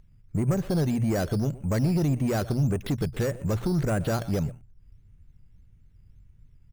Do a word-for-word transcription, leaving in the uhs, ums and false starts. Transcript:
விமர்சன ரீதியாகவும் வணிக ரீதியாகவும் வெற்றி பெற்ற வசூல் ராஜா எம்